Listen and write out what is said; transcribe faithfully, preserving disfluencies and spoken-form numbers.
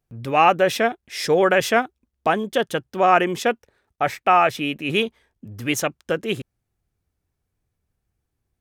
द्वादश षोडश पञ्चचत्वारिंशत् अष्टाशीतिः द्विसप्ततिः